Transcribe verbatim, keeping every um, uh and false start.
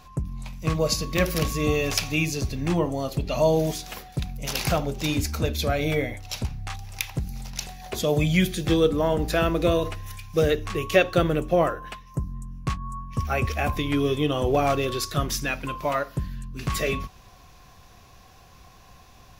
And what's the difference is these is the newer ones with the holes, and they come with these clips right here. So we used to do it a long time ago, but they kept coming apart. Like after you, you know, a while, they'll just come snapping apart. We tape